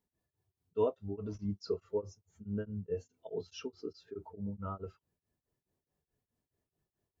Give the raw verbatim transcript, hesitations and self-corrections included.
Dort wurde sie zur Vorsitzenden des Ausschusses für kommunale Fragen.